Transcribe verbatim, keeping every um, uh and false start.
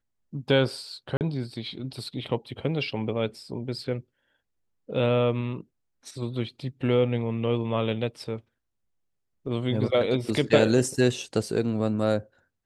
Das können die sich, das, ich glaube, die können das schon bereits so ein bisschen, ähm, so durch Deep Learning und neuronale Netze. Also wie Ja, aber gesagt, findest es du es gibt da, realistisch, dass irgendwann mal